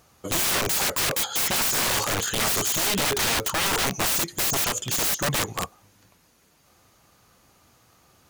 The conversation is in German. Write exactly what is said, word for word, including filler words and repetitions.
Wie von Fagott schließt er auch ein Philosophie-, Literatur- und musikwissenschaftliches Studium ab.